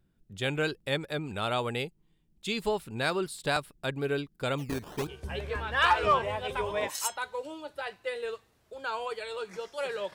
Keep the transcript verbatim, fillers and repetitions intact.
general MM Naravane, chief of naval staff admiral Karambir Singh